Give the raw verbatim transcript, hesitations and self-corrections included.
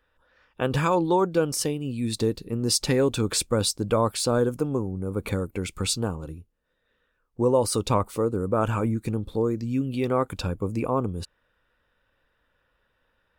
and how Lord Dunsany used it in this tale to express the dark side of the moon of a character's personality. We'll also talk further about how you can employ the Jungian archetype of the onomist.